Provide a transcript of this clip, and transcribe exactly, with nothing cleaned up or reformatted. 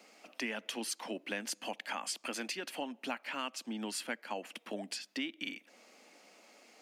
Der T U S Koblenz Podcast, präsentiert von plakat Bindestrich verkauft Punkt de.